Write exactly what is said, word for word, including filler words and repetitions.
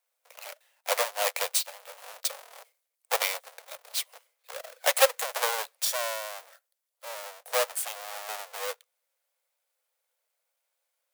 I don't like it stand on its own. What do you think about this one? Yeah, I could compare it to um, Quadrophenia a little bit.